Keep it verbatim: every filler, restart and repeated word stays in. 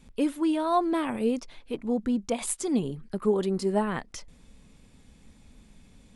If we are married, it will be destiny, according to that.